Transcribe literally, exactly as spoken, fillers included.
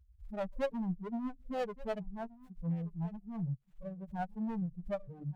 but I certainly did not care to try to help people make my home, or without the money to get one.